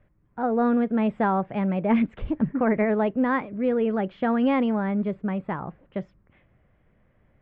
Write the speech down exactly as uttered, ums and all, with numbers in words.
alone with myself and my dad's camcorder, like not really like showing anyone, just myself, just